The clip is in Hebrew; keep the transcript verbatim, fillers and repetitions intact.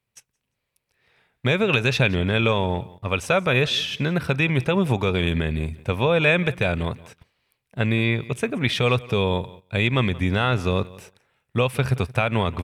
מעבר לזה שאני עונה לו, אבל סבא, יש שני נכדים יותר מבוגרים ממני, תבוא אליהם בטענות. אני רוצה גם לשאול אותו, האם המדינה הזאת לא הופכת אותנו